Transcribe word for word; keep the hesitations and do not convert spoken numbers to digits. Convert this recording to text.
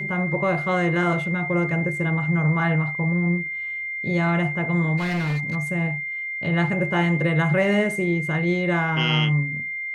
está un poco dejado de lado. Yo me acuerdo que antes era más normal, más común, y ahora está como, bueno, no sé, eh, la gente está entre las redes y salir a, Mm,